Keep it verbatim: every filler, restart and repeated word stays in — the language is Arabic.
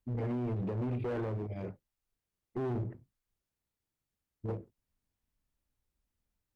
جميل جميل فعلا يا جماعة. قول.